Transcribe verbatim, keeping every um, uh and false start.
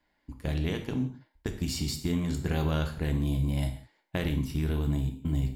коллегам, так и системе здравоохранения, ориентированной на